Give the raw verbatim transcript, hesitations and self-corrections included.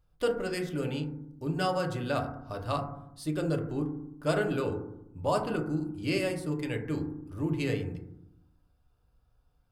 ఉత్తరప్రదేశ్లోని ఉన్నావా జిల్లా హధా, సికందర్పూర్, కరన్లో బాతులకు ఏఐ సోకినట్టు రూఢి అయింది.